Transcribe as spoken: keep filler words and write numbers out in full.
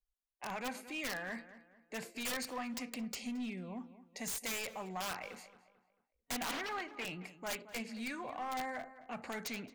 out of fear, the fear is going to continue to stay alive. And I really think, like, if you are approaching